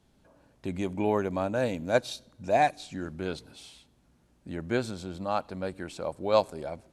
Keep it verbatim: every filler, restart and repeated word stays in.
to give glory to my name. That's, that's your business. Your business is not to make yourself wealthy. I've